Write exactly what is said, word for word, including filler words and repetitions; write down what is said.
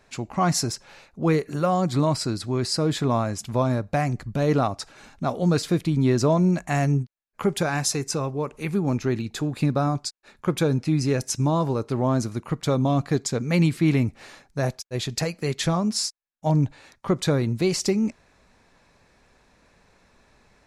crisis where large losses were socialized via bank bailout. Now, almost fifteen years on, and crypto assets are what everyone's really talking about. Crypto enthusiasts marvel at the rise of the crypto market, many feeling that they should take their chance on crypto investing.